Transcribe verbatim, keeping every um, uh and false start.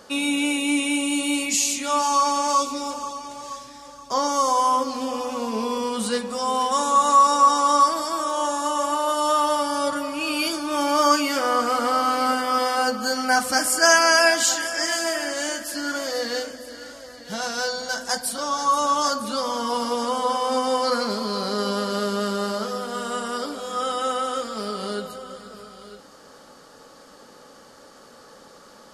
نفسش عطر هل عطا